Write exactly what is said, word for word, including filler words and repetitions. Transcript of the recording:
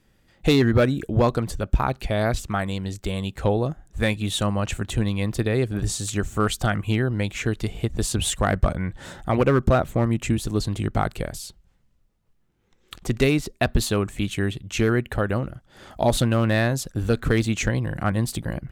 Hey everybody, welcome to the podcast. My name is Danny Cola. Thank you so much for tuning in today. If this is your first time here, make sure to hit the subscribe button on whatever platform you choose to listen to your podcasts. Today's episode features Jared Cardona, also known as The Crazy Trainer on Instagram.